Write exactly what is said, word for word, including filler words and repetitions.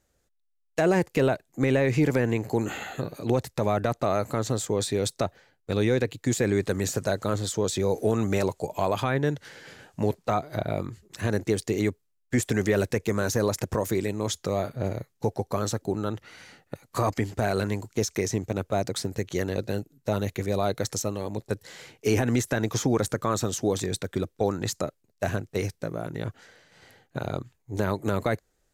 Tällä hetkellä meillä ei ole hirveän niin kuin luotettavaa dataa kansansuosioista. Meillä on joitakin kyselyitä, missä tämä kansansuosio on melko alhainen, mutta äh, hänen tietysti ei ole pystynyt vielä tekemään sellaista profiilin nostoa äh, koko kansakunnan äh, kaapin päällä niin kuin keskeisimpänä päätöksentekijänä, joten tämä on ehkä vielä aikaista sanoa, mutta et, ei hän mistään niin kuin suuresta kansansuosiosta kyllä ponnista tähän tehtävään ja äh, nämä on, nämä on kaikki